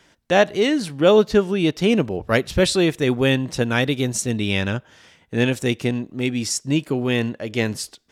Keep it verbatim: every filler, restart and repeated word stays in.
that is relatively attainable, right? Especially if they win tonight against Indiana, and then if they can maybe sneak a win against